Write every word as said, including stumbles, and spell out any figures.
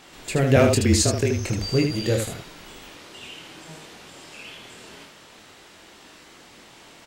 turned out to be something completely different.